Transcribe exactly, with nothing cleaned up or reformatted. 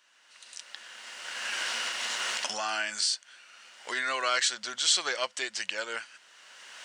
lines. Or you know what I actually do, just so they update together.